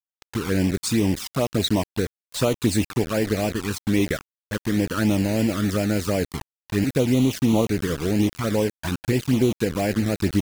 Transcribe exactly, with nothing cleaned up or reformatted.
aktuellen Beziehung Status machte, zeigte sich Coray gerade erst mega happy mit einer neuen an seiner Seite. Den italienischen Model Veronica Loy, ein Pärchenbild der beiden hatte die